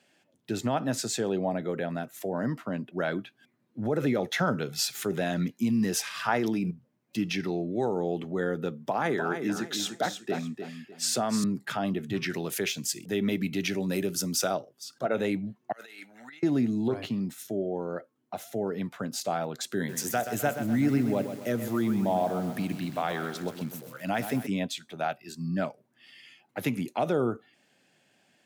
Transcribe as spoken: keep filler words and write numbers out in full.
does not necessarily want to go down that four imprint route. What are the alternatives for them in this highly digital world where the buyer, buyer is, expecting is expecting some kind of digital efficiency? They may be digital natives themselves, but are they are they really looking right. for a four imprint style experience? Is that is that really what every modern B two B buyer is looking for? And I think the answer to that is no. I think the other